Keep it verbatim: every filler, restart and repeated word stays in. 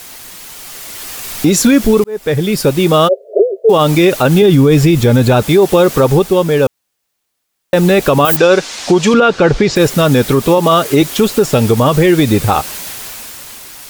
ઈસવી પૂર્વે પહેલી સદીમાં અંગે અન્ય યુએઝી જનજાતિઓ પર પ્રભુત્વ મેળવ્યું. તેમને કમાન્ડર કુજુલા કડફિસેસના નેતૃત્વમાં એક ચુસ્ત સંઘમાં ભેળવી દીધા.